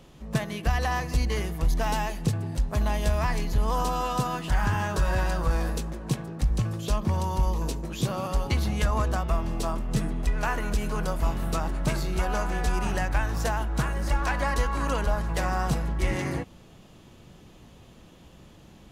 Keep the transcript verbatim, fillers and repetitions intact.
Many galaxies they for sky. When I your eyes oh shine well well. Some more so. This is your water bam bam. Carry me go no fa fa. This is your love me real like cancer. I just the kuro lot yeah.